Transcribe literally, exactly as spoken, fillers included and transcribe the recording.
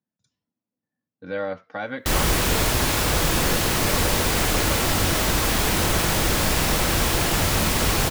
There are private